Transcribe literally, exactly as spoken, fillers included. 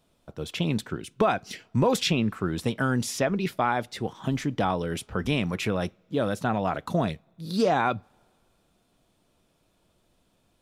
those chains crews. But most chain crews, they earn seventy-five to one hundred dollars per game, which you're like, yo, that's not a lot of coin. Yeah,